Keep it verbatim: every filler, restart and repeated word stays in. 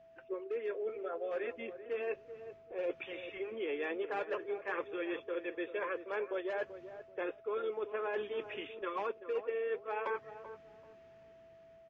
جمله اون مواردی است که پیشینیه، یعنی قبل از این که افزایش داده بشه حتما باید دستگاه متولی پیشنهاد بده و